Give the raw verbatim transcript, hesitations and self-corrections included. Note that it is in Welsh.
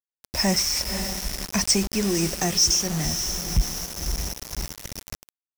pell at ei gilydd ers llynedd.